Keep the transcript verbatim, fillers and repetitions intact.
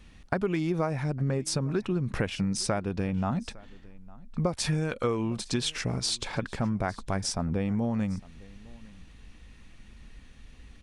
I believe I had made some little impression Saturday night, but her old distrust had come back by Sunday morning.